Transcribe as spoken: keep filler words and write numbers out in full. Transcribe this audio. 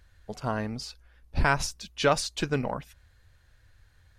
times passed just to the north.